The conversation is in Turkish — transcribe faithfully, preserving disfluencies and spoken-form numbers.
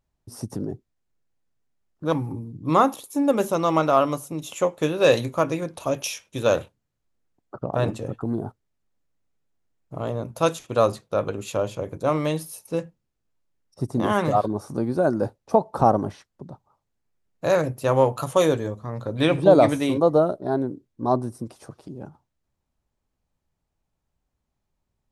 City mi? Ya Madrid'in de mesela normalde armasının içi çok kötü de yukarıdaki bir touch güzel Kraliyet bence. takımı ya. Aynen touch birazcık daha böyle bir şarj hareket. Ama Manchester City City'nin eski yani arması da güzel de. Çok karmaşık bu da. evet ya bu kafa yoruyor kanka. Güzel Liverpool gibi değil. aslında da yani Madrid'inki çok iyi ya.